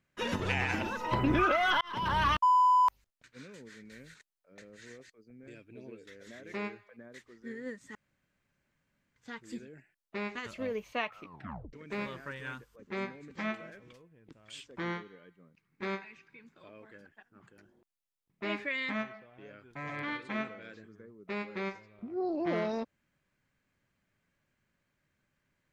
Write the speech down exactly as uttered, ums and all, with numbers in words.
Vanilla was in there. Uh, who else was in there? Yeah, Vanilla was, was there. Fanatic, Fanatic was there. Sexy. There? That's uh -oh. really sexy. Hello, Freya. Like the moment she left, hello, a second later I joined. Ice cream cone. Oh, okay, okay. Hey, friend. Yeah. She was there with the